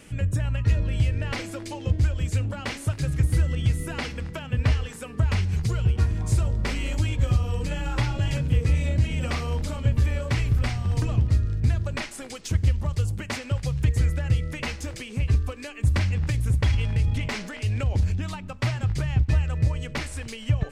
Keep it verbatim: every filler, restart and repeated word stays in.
The town of Illy and alleys are full of billies and rallies. Suckers get silly and Sally. The found in alleys and rally. Really? So here we go. Now holla if you hear me though. Come and feel me flow. Flow. Never mixing with tricking brothers, bitching over fixins that ain't fitting to be hitting for nothing. Spitting things and spitting and getting written off. You're like a fatter bad platter, boy, you're pissing me off.